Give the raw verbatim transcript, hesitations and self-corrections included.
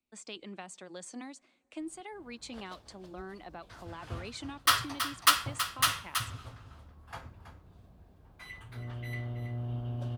estate investor listeners, consider reaching out to learn about collaboration opportunities with this podcast.